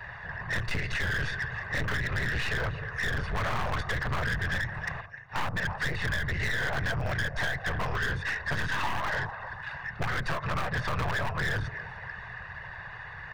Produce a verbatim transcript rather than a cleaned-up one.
and teachers and great leadership is what I always think about every day. I've been patient every year. I never want to attack the voters because it's hard. We were talking about this on the way over here.